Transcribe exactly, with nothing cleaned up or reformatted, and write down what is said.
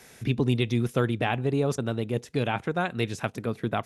people need to do thirty bad videos and then they get to good after that, and they just have to go through that